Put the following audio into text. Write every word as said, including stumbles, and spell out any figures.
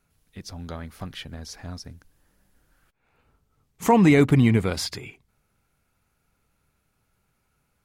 its ongoing function as housing. From the Open University.